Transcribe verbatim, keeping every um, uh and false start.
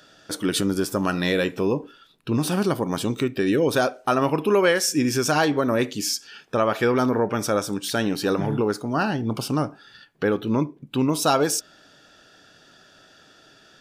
las colecciones de esta manera y todo, tú no sabes la formación que hoy te dio. O sea, a lo mejor tú lo ves y dices, ay, bueno, X, trabajé doblando ropa en Zara hace muchos años, y a lo mejor uh-huh. lo ves como, ay, no pasó nada. Pero tú no, tú no sabes